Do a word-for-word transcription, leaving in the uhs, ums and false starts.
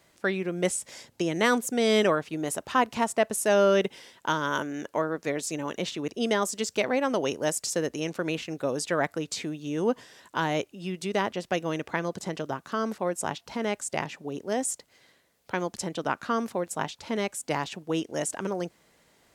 for you to miss the announcement, or if you miss a podcast episode, um, or if there's, you know, an issue with email. So just get right on the wait list so that the information goes directly to you. Uh, you do that just by going to primalpotential.com forward slash 10x dash waitlist, primalpotential.com forward slash 10x dash waitlist. I'm going to link